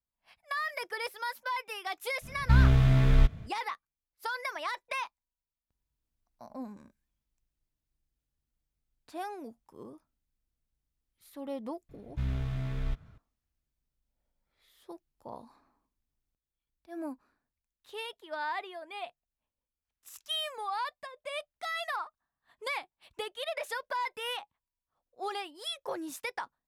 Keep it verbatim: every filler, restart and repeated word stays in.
なんでクリスマスパーティーが中止なの？やだ、そんでもやって。うん。天国？それどこ？そっか。でもケーキはあるよね。チキンもあった、でっかいの。ねえ、できるでしょパーティー。俺いい子にしてた。